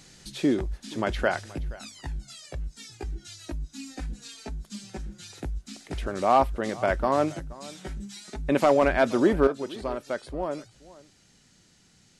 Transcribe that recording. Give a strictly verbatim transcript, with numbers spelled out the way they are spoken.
two to my track. I can turn it off, bring it back on. And if I want to add the reverb, which is on effects one,